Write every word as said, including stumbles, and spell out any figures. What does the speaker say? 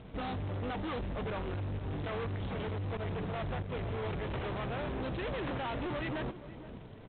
To na plus ogromny. Chciało się, żeby w Komendzie była atrakcyjnie organizowane. No oczywiście, że tak, było jednak